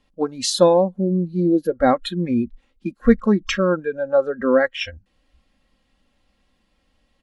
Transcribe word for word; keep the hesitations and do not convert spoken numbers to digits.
When he saw whom he was about to meet, he quickly turned in another direction.